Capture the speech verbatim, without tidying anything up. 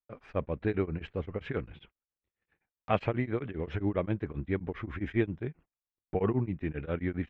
Zapatero en estas ocasiones. Ha salido, llegó seguramente con tiempo suficiente, por un itinerario distinto